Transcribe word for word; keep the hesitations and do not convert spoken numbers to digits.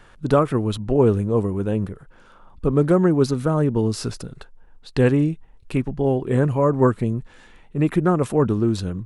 The doctor was boiling over with anger, but Montgomery was a valuable assistant, steady, capable, and hard-working, and he could not afford to lose him.